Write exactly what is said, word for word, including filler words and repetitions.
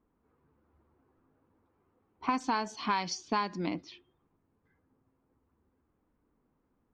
پس از هشتصد متر